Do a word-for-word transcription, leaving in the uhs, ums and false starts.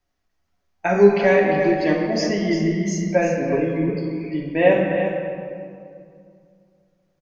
Avocat, il devient conseiller municipal de Brioude, puis maire.